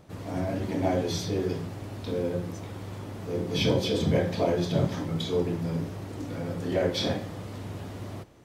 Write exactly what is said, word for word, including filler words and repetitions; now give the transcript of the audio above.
Uh, you can notice there that uh, the, the shell's just about closed up from absorbing the, uh, the yolk sac.